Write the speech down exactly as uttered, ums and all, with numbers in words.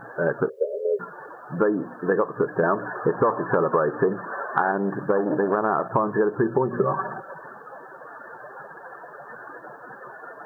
uh, they they got the touchdown, they started celebrating, and they, they ran out of time to get a two-pointer off.